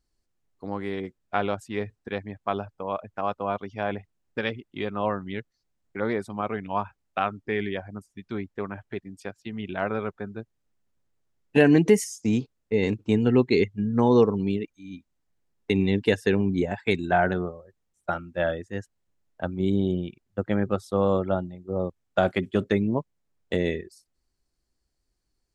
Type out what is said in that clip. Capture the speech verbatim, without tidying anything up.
como que algo así de estrés, mi espalda estaba, estaba toda rígida del estrés y de no dormir. Creo que eso me arruinó bastante el viaje. No sé si tuviste una experiencia similar de repente. Realmente sí, eh, entiendo lo que es no dormir y tener que hacer un viaje largo, bastante a veces. A mí lo que me pasó, la anécdota que yo tengo, es